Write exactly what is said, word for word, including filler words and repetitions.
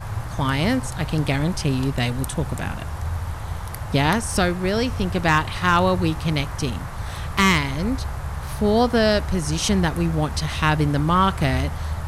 clients, I can guarantee you they will talk about it. Yeah, so really think about how are we connecting. And for the position that we want to have in the market,